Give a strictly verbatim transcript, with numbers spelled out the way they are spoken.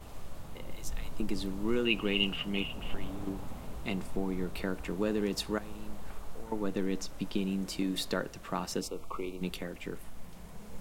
is, I think is really great information for you and for your character, whether it's writing or whether it's beginning to start the process of creating a character